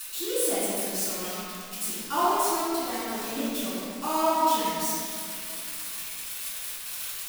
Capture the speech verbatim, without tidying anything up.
Key sense of the song is to always work together and enjoy all the tracks.